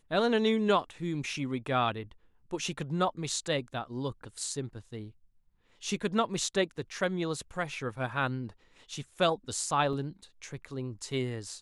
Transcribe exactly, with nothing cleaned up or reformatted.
Eleanor knew not whom she regarded, but she could not mistake that look of sympathy. She could not mistake the tremulous pressure of her hand. She felt the silent, trickling tears.